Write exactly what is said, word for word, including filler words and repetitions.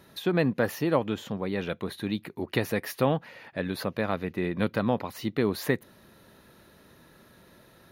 Semaine passée, lors de son voyage apostolique au Kazakhstan, le Saint-Père avait notamment participé au sept